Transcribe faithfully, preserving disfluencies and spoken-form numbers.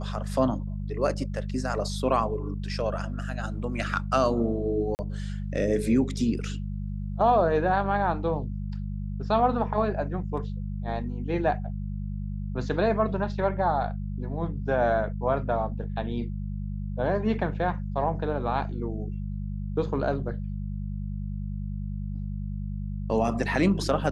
بحرفنة. دلوقتي التركيز على السرعة والانتشار أهم حاجة عندهم، يحققوا آه، فيو كتير. اه ده اهم حاجه عندهم. بس انا برضه بحاول اديهم فرصه، يعني ليه لا؟ بس بلاقي برضه نفسي برجع لمود آه، وردة وعبد الحليم. الأغاني دي كان فيها احترام كده للعقل وتدخل قلبك. هو عبد الحليم بصراحة